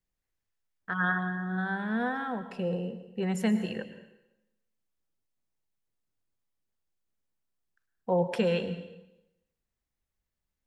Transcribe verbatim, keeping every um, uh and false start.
Ah, ok, tiene sentido. Ok.